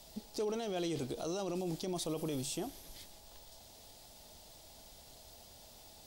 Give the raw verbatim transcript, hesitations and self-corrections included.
வச்ச உடனே விளையிருக்கு. அதுதான் ரொம்ப முக்கியமாக சொல்லக்கூடிய விஷயம்.